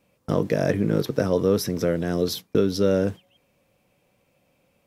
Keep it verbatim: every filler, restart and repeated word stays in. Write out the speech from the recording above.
Oh god, who knows what the hell those things are now? Those, those uh,